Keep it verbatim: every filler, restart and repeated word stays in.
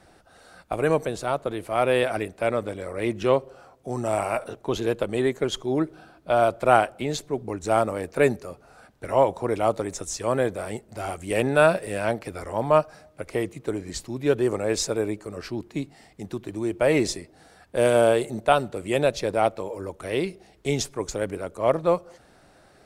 Avremmo pensato di fare all'interno dell'Euregio una cosiddetta medical school eh, tra Innsbruck, Bolzano e Trento, però occorre l'autorizzazione da, da Vienna e anche da Roma, perché i titoli di studio devono essere riconosciuti in tutti e due i paesi. Eh, intanto Vienna ci ha dato l'ok, Innsbruck sarebbe d'accordo.